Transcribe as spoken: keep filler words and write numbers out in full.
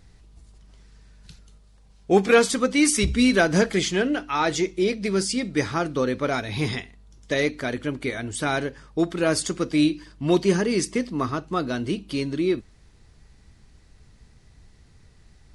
उपराष्ट्रपति सीपी राधाकृष्णन आज एक दिवसीय बिहार दौरे पर आ रहे हैं। तय कार्यक्रम के अनुसार उपराष्ट्रपति मोतिहारी स्थित महात्मा गांधी केंद्रीय